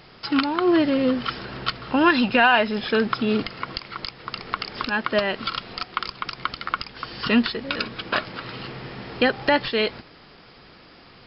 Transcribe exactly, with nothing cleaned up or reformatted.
Small it is. Oh my gosh, it's so cute. It's not that sensitive, but yep, that's it.